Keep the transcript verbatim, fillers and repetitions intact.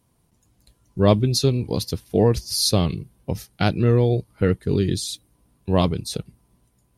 Robinson was the fourth son of Admiral Hercules Robinson.